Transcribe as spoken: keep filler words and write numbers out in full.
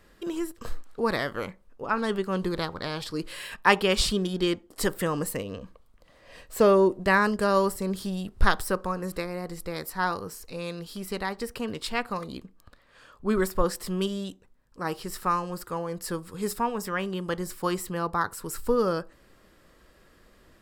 And his, whatever. Well, I'm not even going to do that with Ashley. I guess she needed to film a scene. So Don goes and he pops up on his dad at his dad's house. And he said, I just came to check on you. We were supposed to meet. Like his phone was going to, his phone was ringing, but his voicemail box was full.